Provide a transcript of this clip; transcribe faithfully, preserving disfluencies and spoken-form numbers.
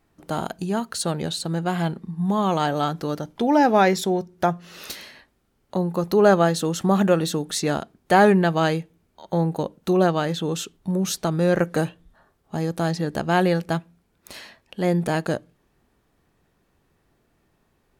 jakson, jossa me vähän maalaillaan tuota tulevaisuutta. Onko tulevaisuus mahdollisuuksia täynnä vai onko tulevaisuus musta mörkö vai jotain siltä väliltä? Lentääkö